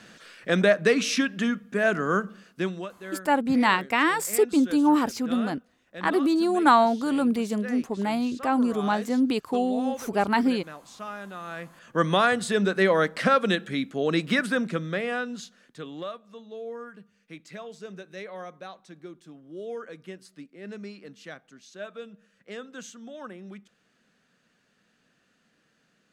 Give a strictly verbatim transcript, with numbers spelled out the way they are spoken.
Mister बिनआ गासै पेन्टिंआव हारसिउदोंमोन आरो बिनि उनाव गोलोमदैजों बुंफबनाय गावनि रुमालजों बेखौ फुगारना होयो। To love the Lord. He tells them that they are about to go to war against the enemy in chapter seven. And this morning we